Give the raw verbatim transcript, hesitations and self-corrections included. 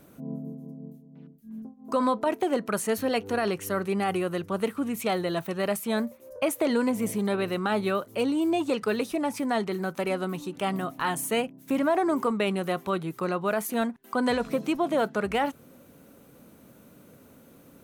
Como parte del proceso electoral extraordinario del Poder Judicial de la Federación, este lunes diecinueve de mayo, el I N E y el Colegio Nacional del Notariado Mexicano, A C, firmaron un convenio de apoyo y colaboración con el objetivo de otorgar